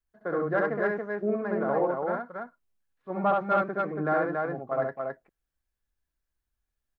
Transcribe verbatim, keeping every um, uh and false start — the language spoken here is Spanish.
pero ya que ves, ves una y la otra, son bastante similares como para, para que